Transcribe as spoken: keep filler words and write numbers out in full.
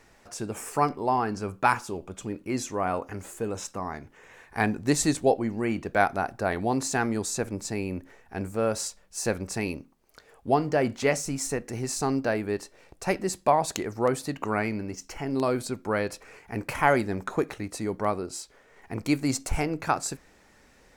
to the front lines of battle between Israel and Philistine. And this is what we read about that day. First Samuel seventeen and verse seventeen. One day Jesse said to his son David, "Take this basket of roasted grain and these ten loaves of bread and carry them quickly to your brothers. And give these ten cuts of